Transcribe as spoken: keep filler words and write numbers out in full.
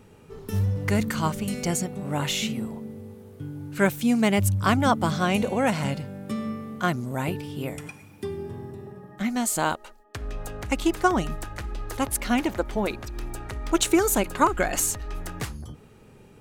Good coffee doesn't rush you. For a few minutes, I'm not behind or ahead. I'm right here. I mess up. I keep going. That's kind of the point, which feels like progress.